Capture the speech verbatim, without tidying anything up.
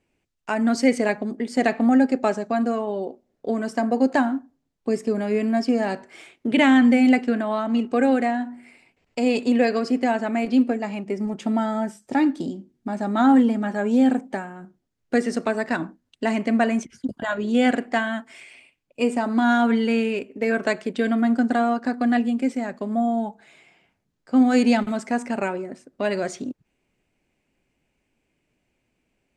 Ah, no sé, será como, será como lo que pasa cuando uno está en Bogotá, pues que uno vive en una ciudad grande en la que uno va a mil por hora, eh, y luego si te vas a Medellín, pues la gente es mucho más tranqui, más amable, más abierta. Pues eso pasa acá. La gente en Valencia es súper abierta, es amable. De verdad que yo no me he encontrado acá con alguien que sea como, como diríamos, cascarrabias o algo así.